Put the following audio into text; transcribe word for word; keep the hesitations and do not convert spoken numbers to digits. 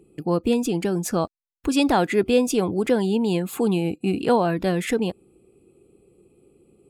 美国边境政策不仅导致边境无证移民、妇女与幼儿的生命，